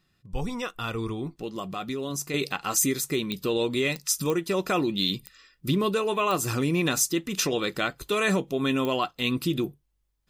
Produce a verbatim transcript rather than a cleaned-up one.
Bohyňa Aruru, podľa babylonskej a asýrskej mytológie, stvoriteľka ľudí, vymodelovala z hliny na stepi človeka, ktorého pomenovala Enkidu.